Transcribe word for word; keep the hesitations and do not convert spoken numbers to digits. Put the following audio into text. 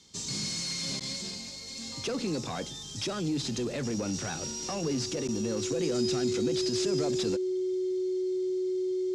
Joking apart, John used to do everyone proud, always getting the meals ready on time for Mitch to serve up to the